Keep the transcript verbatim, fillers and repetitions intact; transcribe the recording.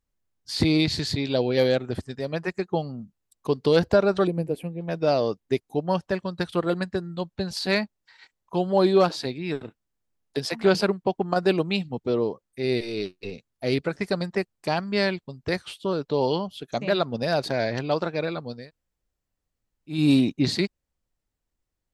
Sí, sí, sí, la voy a ver. Definitivamente que con, con toda esta retroalimentación que me has dado de cómo está el contexto, realmente no pensé cómo iba a seguir. Pensé que iba a ser un poco más de lo mismo, pero eh, eh, ahí prácticamente cambia el contexto de todo, se cambia Sí. la moneda, o sea, es la otra cara de la moneda. Y, y sí,